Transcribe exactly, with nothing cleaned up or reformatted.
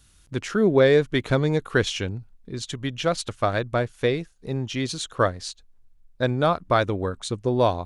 The true way of becoming a Christian is to be justified by faith in Jesus Christ, and not by the works of the law.